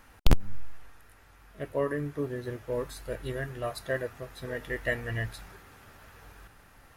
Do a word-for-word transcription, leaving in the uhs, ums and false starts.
According to these reports, the event lasted approximately ten minutes.